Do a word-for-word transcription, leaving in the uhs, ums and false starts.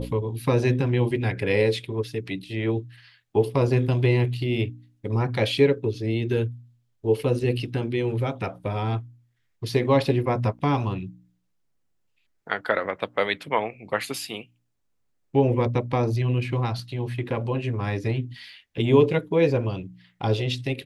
Vou fazer também o vinagrete que você pediu. Vou fazer também aqui macaxeira cozida. Vou fazer aqui também um vatapá. Você gosta de vatapá, mano? Ah, cara, vatapá é muito bom. Gosto sim. Bom, um vatapazinho no churrasquinho fica bom demais, hein? E outra coisa, mano, a gente tem que